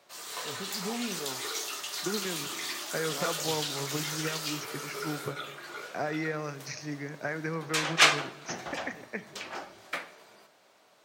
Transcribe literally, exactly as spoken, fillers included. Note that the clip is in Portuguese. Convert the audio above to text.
Eu tô dormindo. Dormindo. Aí eu, tá bom, amor, vou desligar a música, desculpa. Aí ela desliga. Aí eu devolvi o computador.